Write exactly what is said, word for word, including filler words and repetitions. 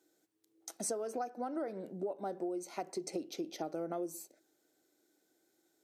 So I was like wondering what my boys had to teach each other, and I was